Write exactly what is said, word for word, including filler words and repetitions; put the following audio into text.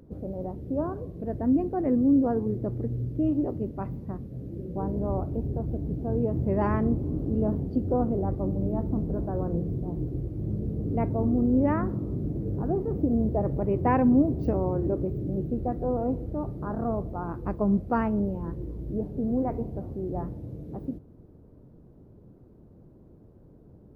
generación, pero también con el mundo adulto, porque ¿qué es lo que pasa cuando estos episodios se dan y los chicos de la comunidad son protagonistas? La comunidad, a veces sin interpretar mucho lo que significa todo esto, arropa, acompaña y estimula que esto siga. Así